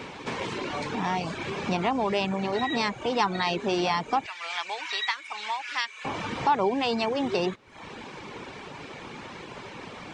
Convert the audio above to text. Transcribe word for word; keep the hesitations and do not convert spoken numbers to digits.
Đây, nhìn rất màu đen luôn nha quý khách nha. Cái dòng này thì có trọng lượng là bốn chỉ tám phân mốt ha. Có đủ ni nha quý anh chị.